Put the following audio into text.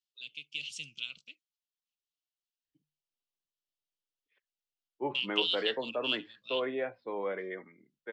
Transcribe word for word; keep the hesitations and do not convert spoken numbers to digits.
la que quieras centrarte? Uf, me gustaría contar una historia sobre